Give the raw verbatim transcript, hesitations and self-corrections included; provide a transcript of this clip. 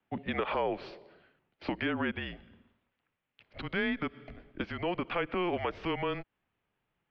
in the house. So get ready. Today, the, as you know, the title of my sermon